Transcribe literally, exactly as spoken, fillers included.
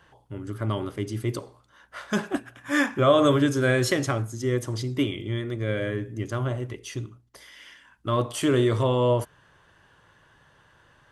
我们就看到我们的飞机飞走了，然后呢，我们就只能现场直接重新订，因为那个演唱会还得去呢嘛。然后去了以后。